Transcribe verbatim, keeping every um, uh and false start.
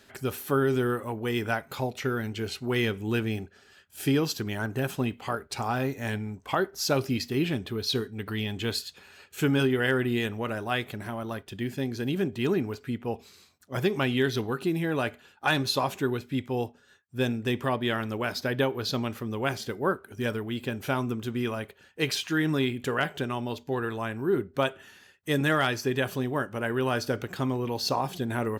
the further away that culture and just way of living feels to me. I'm definitely part Thai and part Southeast Asian to a certain degree, and just familiarity and what I like and how I like to do things, and even dealing with people. I think my years of working here, like I am softer with people than they probably are in the West. I dealt with someone from the West at work the other week and found them to be like extremely direct and almost borderline rude. But in their eyes, they definitely weren't. But I realized I've become a little soft in how to